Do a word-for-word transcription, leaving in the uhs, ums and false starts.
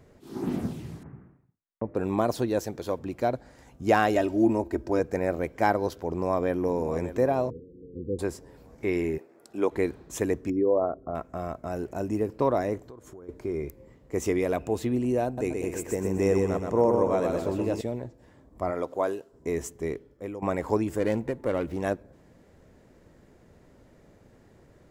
Pero en marzo ya se empezó a aplicar, ya hay alguno que puede tener recargos por no haberlo enterado. Entonces, eh, lo que se le pidió a, a, a, al, al director, a Héctor, fue que, que si había la posibilidad de extender una prórroga de las obligaciones, para lo cual este, él lo manejó diferente, pero al final